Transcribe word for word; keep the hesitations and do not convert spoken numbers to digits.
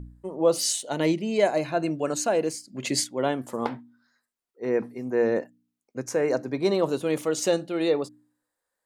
was an idea I had in Buenos Aires, which is where I'm from. Uh, in the, let's say, at the beginning of the twenty-first century, I was